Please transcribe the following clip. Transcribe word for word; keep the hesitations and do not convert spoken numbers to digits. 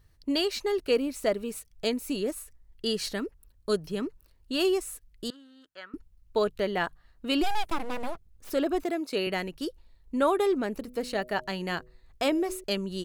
national career service NCS, ఇ Shram, Udyam, ASEEM పోర్టళ్ల విలీనీకరణను సులభతరం చేయడానికి nodal మంత్రిత్వ శాఖ అయిన ఎంఎస్ఎంఇ